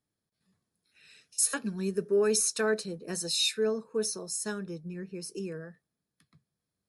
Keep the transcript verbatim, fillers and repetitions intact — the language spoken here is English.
Suddenly the boy started as a shrill whistle sounded near his ear.